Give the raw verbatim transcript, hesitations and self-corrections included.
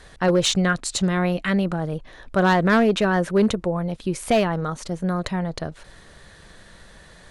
I wish not to marry anybody, but I'll marry Giles Winterbourne if you say I must as an alternative.